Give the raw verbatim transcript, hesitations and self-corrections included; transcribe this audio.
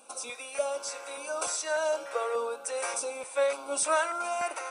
To the edge of the ocean, borrow a day till your fingers run red.